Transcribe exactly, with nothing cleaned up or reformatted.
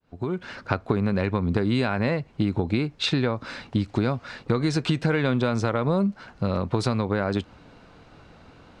곡을 갖고 있는 앨범인데 이 안에 이 곡이 실려 있고요. 여기서 기타를 연주한 사람은 어, 보사노바의 아주